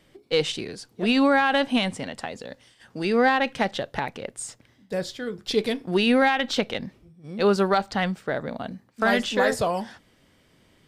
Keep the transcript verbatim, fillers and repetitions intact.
issues. Yep. We were out of hand sanitizer. We were out of ketchup packets. That's true. Chicken. We were out of chicken. Mm-hmm. It was a rough time for everyone. Furniture. Lysol.